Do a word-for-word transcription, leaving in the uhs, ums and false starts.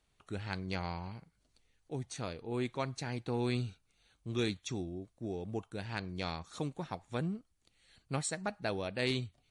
cửa hàng nhỏ. Ôi trời ơi, con trai tôi, người chủ của một cửa hàng nhỏ không có học vấn. Nó sẽ bắt đầu ở đây